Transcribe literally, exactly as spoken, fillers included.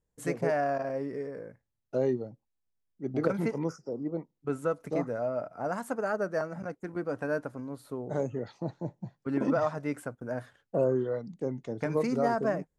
يمسكها. ايوه، بيبقى وكان اتنين في في النص تقريبا. بالظبط صح. كده، اه على حسب العدد يعني، احنا كتير بيبقى ثلاثة في النص و... ايوه. واللي بيبقى واحد يكسب في الآخر. ايوه، كان كان في كان في برضه لعبه لعبة تانية.